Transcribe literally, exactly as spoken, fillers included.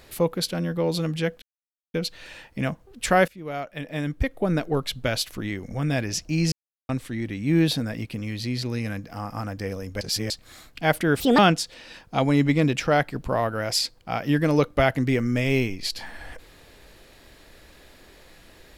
focused on your goals and objectives, you know, try a few out and, and pick one that works best for you, one that is easy for you to use and that you can use easily and uh, on a daily basis. After a few months, uh, when you begin to track your progress, uh, you're going to look back and be amazed